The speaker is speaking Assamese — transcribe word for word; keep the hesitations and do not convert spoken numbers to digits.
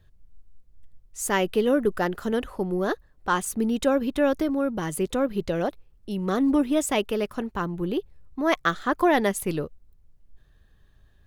চাইকেলৰ দোকানখনত সোমোৱা পাঁচ মিনিটৰ ভিতৰতে মোৰ বাজেটৰ ভিতৰত ইমান বঢ়িয়া চাইকেল এখন পাম বুলি মই আশা কৰা নাছিলোঁ।